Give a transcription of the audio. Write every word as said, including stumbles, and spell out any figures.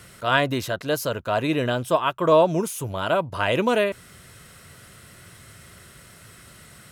कांय देशांतल्या सरकारी रिणांचो आंकडो म्हूण सुमराभायर मरे.